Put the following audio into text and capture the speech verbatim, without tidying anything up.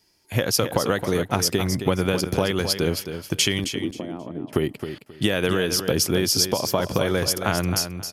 hit us up hit quite us regularly quite asking, asking whether there's whether a playlist, there's a playlist of, of the tunes we play out each week. Yeah, there is, basically. It's a Spotify playlist, and